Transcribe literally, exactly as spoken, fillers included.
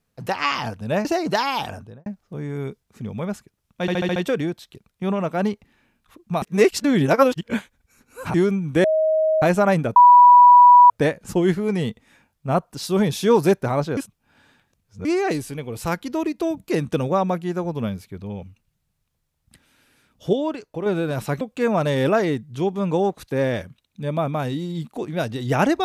だーってね、せいだーなんてね、そういうふうに思いますけど、まあ、一応留置権、世の中にまあネキシのより中の言うんで返さないんだってそういうふうになってそういうふうにしようぜって話です。エーアイ ですね、これ先取り特権ってのがあんま聞いたことないんですけど、法律これでね先取り特権はねえらい条文が多くて、でまあまあいいやれば